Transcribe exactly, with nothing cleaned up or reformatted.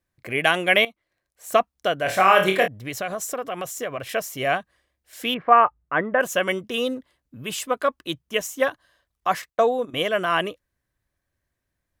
क्रीडाङ्गणे सप्तदशाधिकद्विसहस्रतमस्य वर्षस्य FIFA under seventeen विश्वकप् इत्यस्य अष्टौ मेलनानि